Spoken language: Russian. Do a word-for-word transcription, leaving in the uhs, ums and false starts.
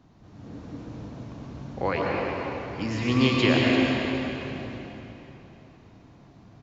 Ой, извините.